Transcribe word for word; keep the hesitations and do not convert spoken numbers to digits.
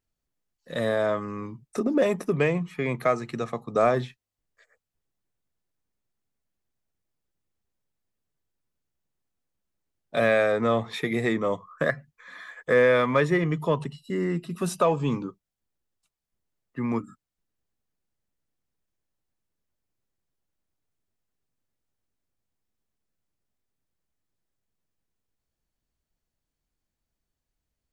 É, tudo bem, tudo bem. Cheguei em casa aqui da faculdade. É, não, cheguei aí não. É, mas e aí, me conta, o que, que, que que você está ouvindo de música?